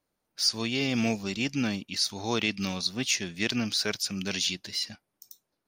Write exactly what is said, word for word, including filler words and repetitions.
Своєї мови рідної і свого рідного звичаю вірним серцем держітеся.